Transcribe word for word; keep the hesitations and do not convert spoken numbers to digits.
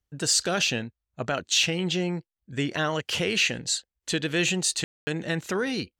discussion about changing the allocations to divisions two and, and three.